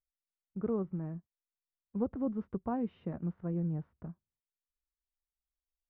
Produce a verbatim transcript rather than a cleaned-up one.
Грозная, вот-вот заступающая на свое место.